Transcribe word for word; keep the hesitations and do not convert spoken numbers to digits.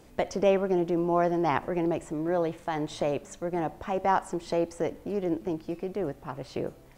But today we're going to do more than that. We're going to make some really fun shapes. We're going to pipe out some shapes that you didn't think you could do with pot au choux.